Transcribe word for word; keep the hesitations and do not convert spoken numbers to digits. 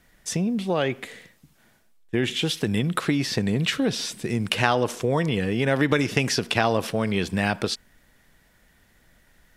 seems like there's just an increase in interest in California. You know, everybody thinks of California as Napa.